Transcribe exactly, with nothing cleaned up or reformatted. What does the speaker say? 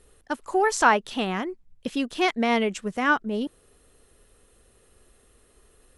Of course I can, if you can't manage without me.